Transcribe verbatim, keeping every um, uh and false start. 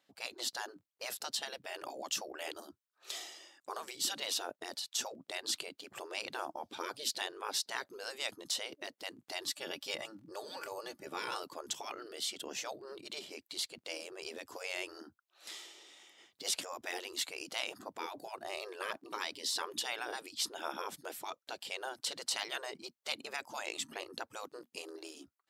Afghanistan, efter Taliban overtog landet. Og nu viser det sig, at to danske diplomater og Pakistan var stærkt medvirkende til, at den danske regering nogenlunde bevarede kontrollen med situationen i de hektiske dage med evakueringen. Det skriver Berlingske i dag på baggrund af en lang række samtaler, avisen har haft med folk, der kender til detaljerne i den evakueringsplan, der blev den endelige.